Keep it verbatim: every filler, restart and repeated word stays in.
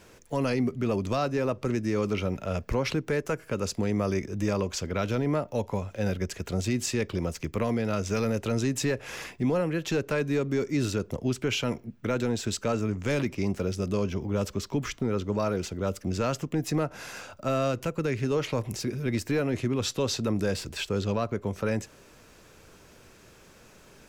Ona je bila u dva dijela. Prvi dio je održan a, prošli petak kada smo imali dijalog sa građanima oko energetske tranzicije, klimatskih promjena, zelene tranzicije i moram reći da je taj dio bio izuzetno uspješan. Građani su iskazali veliki interes da dođu u gradsku skupštinu i razgovaraju sa gradskim zastupnicima, a, tako da ih je došlo, registrirano ih je bilo sto sedamdeset, što je za ovakve konferencije